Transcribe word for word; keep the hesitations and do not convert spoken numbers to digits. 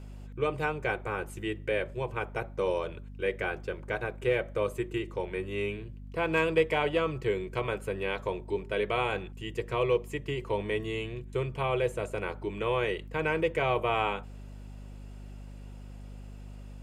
รวมทั้งการประหารชีวิตแบบหัวพัดตัดตอนและการจำกัดหัดแคบต่อสิทธิของแม่หญิงท่านางได้กล่าวย้ำถึงคำมั่นสัญญาของกลุ่มตาลิบานที่จะเคารพสิทธิของแม่หญิงชนเผ่าและศาสนากลุ่มน้อยท่านางได้กล่าวว่า